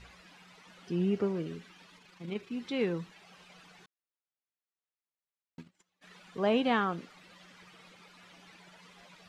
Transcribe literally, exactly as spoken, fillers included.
Do you believe? And if you do, lay down